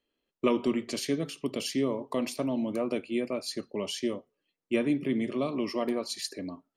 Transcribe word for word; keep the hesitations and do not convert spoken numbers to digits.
L'autorització d'explotació consta en el model de guia de circulació i ha d'imprimir-la l'usuari del sistema.